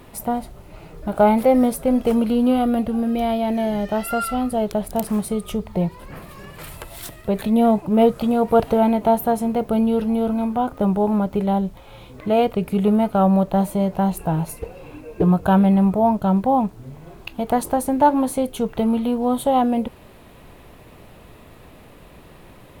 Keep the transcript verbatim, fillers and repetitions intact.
Estas Nakaente mestem temilinho ya mendume mea yana tastas fanza tastas mose chupte. Petinho metinho porte yana tastas ente penyur nyur ngembak tembong matilal le te gulume ka motase tastas. Te makame nembong kampong. E tastas entak mose chupte mili woso ya mendu